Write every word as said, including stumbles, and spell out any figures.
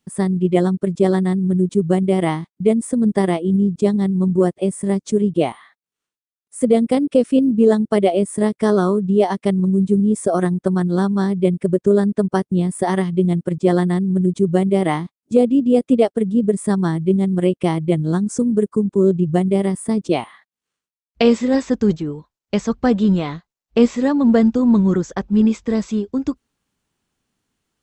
San di dalam perjalanan menuju bandara, dan sementara ini jangan membuat Ezra curiga. Sedangkan Kevin bilang pada Ezra kalau dia akan mengunjungi seorang teman lama dan kebetulan tempatnya searah dengan perjalanan menuju bandara, jadi dia tidak pergi bersama dengan mereka dan langsung berkumpul di bandara saja. Ezra setuju. Esok paginya, Ezra membantu mengurus administrasi untuk